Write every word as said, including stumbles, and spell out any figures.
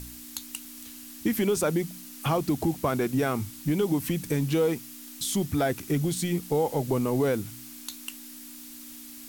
If you no sabi how to cook pounded yam, you no go fit enjoy soup like egusi or ogbono well.